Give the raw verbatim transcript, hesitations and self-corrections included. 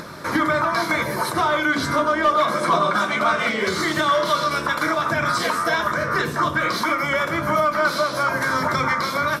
夢の海スタイルしたのよのこの波間にみんなを踊らせ狂わせるシステムディスコティックにエビブアメババリのかけかが